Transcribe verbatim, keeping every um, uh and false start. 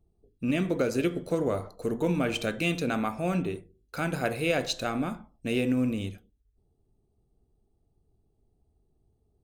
n'emboga ziri kukorwa kuruga omu majuta g'ente na mahonde kandi hariho eya kitama n'eyenuniira.